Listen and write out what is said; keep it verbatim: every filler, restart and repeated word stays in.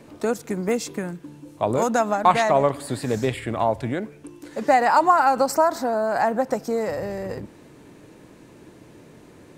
dörd gün, beş gün. Qalır. O da var. Aç bəli. Qalır xüsusilə beş gün, altı gün. Bəli, amma dostlar, əlbəttə ki,